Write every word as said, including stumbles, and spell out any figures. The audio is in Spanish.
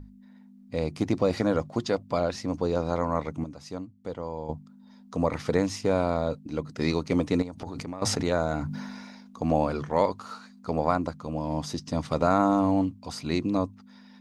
eh, qué tipo de género escuchas para ver si me podías dar una recomendación, pero como referencia, lo que te digo que me tiene un poco quemado sería como el rock, como bandas como System of a Down o Slipknot.